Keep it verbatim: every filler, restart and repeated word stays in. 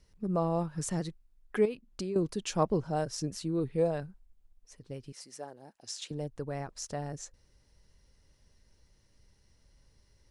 "Mamma has had a great deal to trouble her since you were here," said Lady Susanna as she led the way upstairs.